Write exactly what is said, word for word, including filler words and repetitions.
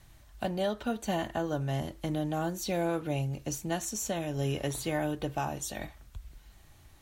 A nilpotent element in a non-zero ring is necessarily a zero divisor.